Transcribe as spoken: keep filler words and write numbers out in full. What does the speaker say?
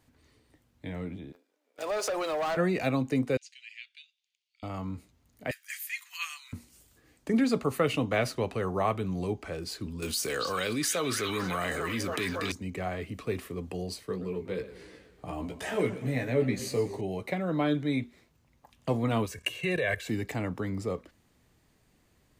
You know, unless I win the lottery, I don't think that's going to happen. Um, I, I think um, I think there's a professional basketball player, Robin Lopez, who lives there, or at least that was the rumor I heard. He's a big Disney guy. He played for the Bulls for a little bit. Um, but that would, man, that would be so cool. It kind of reminds me of when I was a kid, actually, that kind of brings up